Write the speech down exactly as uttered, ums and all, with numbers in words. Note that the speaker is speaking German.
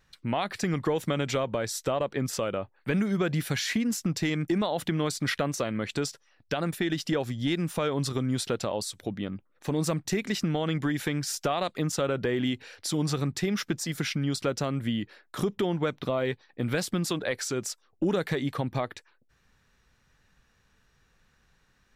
Marketing und Growth Manager bei Startup Insider. Wenn du über die verschiedensten Themen immer auf dem neuesten Stand sein möchtest, dann empfehle ich dir auf jeden Fall, unsere Newsletter auszuprobieren. Von unserem täglichen Morning Briefing Startup Insider Daily zu unseren themenspezifischen Newslettern wie Krypto und Web drei, Investments und Exits oder K I Kompakt